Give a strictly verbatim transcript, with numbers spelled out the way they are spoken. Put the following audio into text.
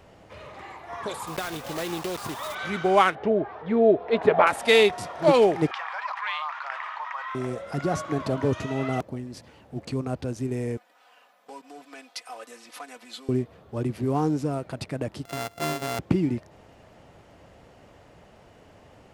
Toss ndani Tumaini Ndosi. Dribble one two. You it's a basket. Oh. Ni adjustment ambayo tunaona Queens, ukiona hata zile ball movement hawajazifanya vizuri walivyoanza katika dakika ya pili.